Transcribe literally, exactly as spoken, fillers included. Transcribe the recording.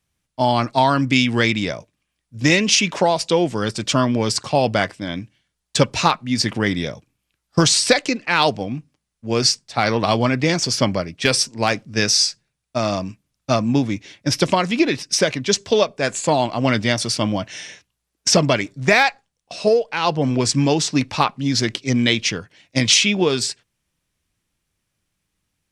on R and B radio. Then she crossed over, as the term was called back then, to pop music radio. Her second album was titled I Want to Dance with Somebody, just like this um, uh, movie. And Stefan, if you get a second, just pull up that song, I Want to Dance with Someone, Somebody. That whole album was mostly pop music in nature. And she was